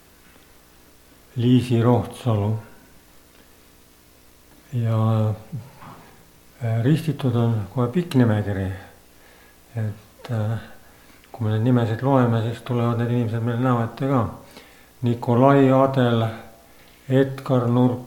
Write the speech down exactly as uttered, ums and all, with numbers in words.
Liisi Rohtsalu. ja ristitud on kohe pikk nimekiri, et kui me neid nimesid loeme, siis tulevad need inimesed meil näo ette ka. Nikolai Adel, Edgar Nurk,